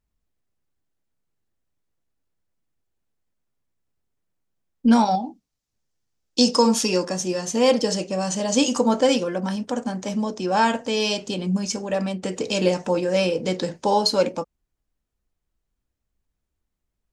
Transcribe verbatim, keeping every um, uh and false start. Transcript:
No, y confío que así va a ser, yo sé que va a ser así. Y como te digo, lo más importante es motivarte, tienes muy seguramente te- el apoyo de, de tu esposo, el papá.